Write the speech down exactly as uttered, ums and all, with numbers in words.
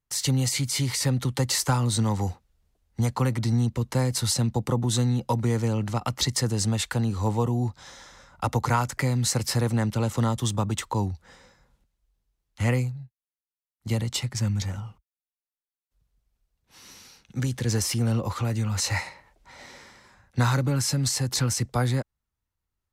tři měsících jsem tu teď stál znovu. Několik dní poté, co jsem po probuzení objevil třicet dva zmeškaných hovorů a po krátkém srdcerivném telefonátu s babičkou. Harry, dědeček zemřel. Vítr zesílil, ochladilo se. Nahrbil jsem se, třel si paže